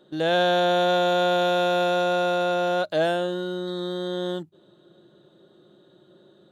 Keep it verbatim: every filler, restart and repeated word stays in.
لا أنت